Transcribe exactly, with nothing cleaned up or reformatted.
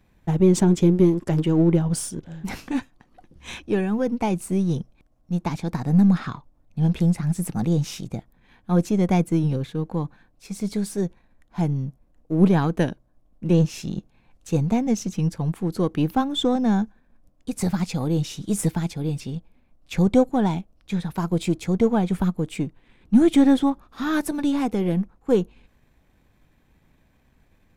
百遍上千遍，感觉无聊死了。有人问戴资颖，你打球打得那么好，你们平常是怎么练习的？然后我记得戴资颖有说过，其实就是很无聊的练习，简单的事情重复做，比方说呢，一直发球练习，一直发球练习，球丢过来就要发过去，球丢过来就发过去。你会觉得说啊，这么厉害的人会